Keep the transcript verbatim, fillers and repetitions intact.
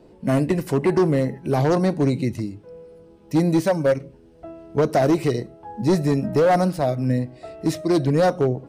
उन्नीस सौ बयालीस में लाहौर में पूरी की थी। तीन दिसंबर वह तारीख है जिस दिन देवानंद साहब ने इस पूरी दुनिया को